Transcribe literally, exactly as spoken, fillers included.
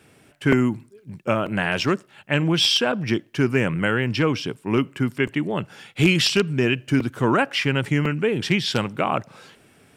to uh, Nazareth and was subject to them, Mary and Joseph, Luke two fifty-one. He submitted to the correction of human beings. He's Son of God.